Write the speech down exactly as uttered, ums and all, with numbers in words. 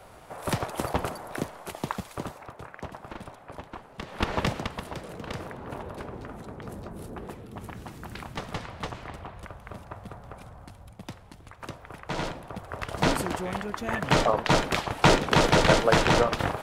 User joined your channel. Oh, that light is on.